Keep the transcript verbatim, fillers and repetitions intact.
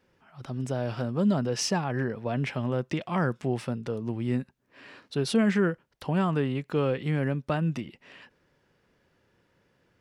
然后他们在很温暖的夏日完成了第二部分的录音。所以虽然是同样的一个音乐人班底，